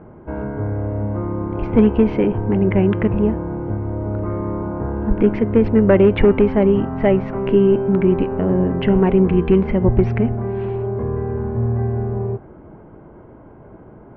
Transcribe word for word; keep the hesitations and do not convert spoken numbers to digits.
इस तरीके से मैंने ग्राइंड कर लिया। आप देख सकते हैं इसमें बड़े छोटे सारी साइज़ के इंग्रेडिएंट जो हमारे इंग्रेडिएंट्स है वो पिस गए।